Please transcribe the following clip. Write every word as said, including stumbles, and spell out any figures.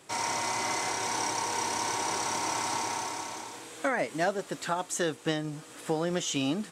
Alright, now that the tops have been fully machined,